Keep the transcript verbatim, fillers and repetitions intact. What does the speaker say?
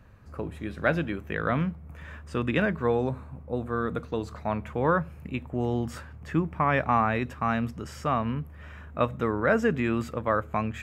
Cauchy's residue theorem. So the integral over the closed contour equals two pi I times the sum of the residues of our function